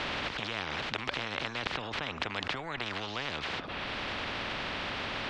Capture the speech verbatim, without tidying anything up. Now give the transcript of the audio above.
Yeah, the, and, and that's the whole thing. The majority will live.